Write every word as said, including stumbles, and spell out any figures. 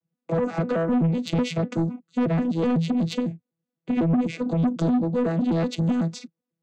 enfuuka eshatu z'erangi ya kinekye, eny'omumaisho g'omuryango gw'erangi ya kinyaatsi.